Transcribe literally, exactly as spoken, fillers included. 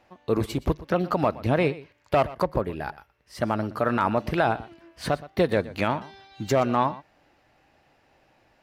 ऋषिपुत्रଙ୍କ ମଧ୍ୟରେ ତର୍କ ପଡ଼ିଲା। ସେମାନଙ୍କର ନାମ ଥିଲା ସତ୍ୟଯଜ୍ଞ, ଜନ,